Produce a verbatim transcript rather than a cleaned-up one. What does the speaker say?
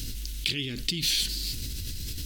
creatief